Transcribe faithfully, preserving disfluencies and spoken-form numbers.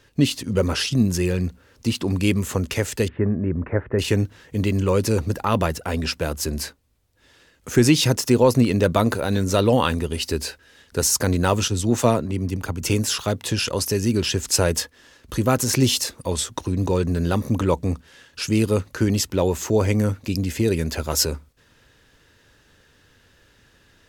Nicht über Maschinenseelen, dicht umgeben von Käfterchen neben Käfterchen, in denen Leute mit Arbeit eingesperrt sind. Für sich hat de Rosny in der Bank einen Salon eingerichtet. Das skandinavische Sofa neben dem Kapitänsschreibtisch aus der Segelschiffzeit. Privates Licht aus grün-goldenen Lampenglocken, schwere, königsblaue Vorhänge gegen die Ferienterrasse.